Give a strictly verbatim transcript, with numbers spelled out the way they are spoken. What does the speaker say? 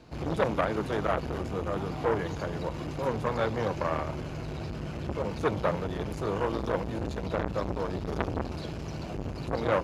民众党一个最大特色，它是多元开放，所以我们从来没有把这种政党的颜色或者这种意识形态当做一个重要